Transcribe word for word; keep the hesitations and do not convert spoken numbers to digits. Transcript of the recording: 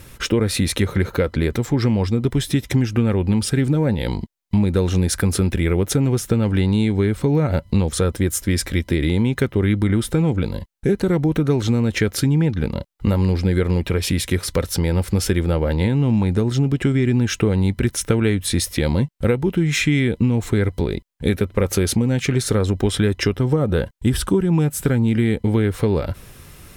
что российских легкоатлетов уже можно допустить к международным соревнованиям. Мы должны сконцентрироваться на восстановлении вэ эф эл а, но в соответствии с критериями, которые были установлены. Эта работа должна начаться немедленно. Нам нужно вернуть российских спортсменов на соревнования, но мы должны быть уверены, что они представляют системы, работающие no fair play. Этот процесс мы начали сразу после отчета ВАДА, и вскоре мы отстранили вэ эф эл а.